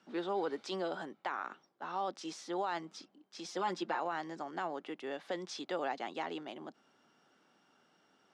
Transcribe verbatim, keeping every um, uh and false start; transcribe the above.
比如说我的金额很大，然后几十万、几几十万、几百万那种，那我就觉得分期对我来讲压力没那么大。